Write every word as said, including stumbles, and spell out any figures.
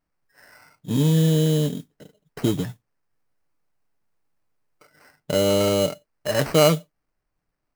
हम्म, ठीक है। अ, ऐसा